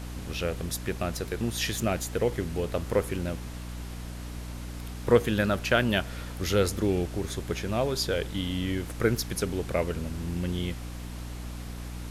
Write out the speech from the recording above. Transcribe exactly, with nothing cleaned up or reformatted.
вже там з п'ятнадцяти, ну з шістнадцяти років, бо там профільне, профільне навчання вже з другого курсу починалося, і в принципі це було правильно. Мені